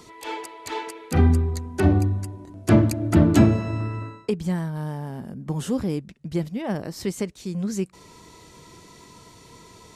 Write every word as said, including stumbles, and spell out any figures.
Eh bien, euh, bonjour et bienvenue à ceux et celles qui nous écoutent.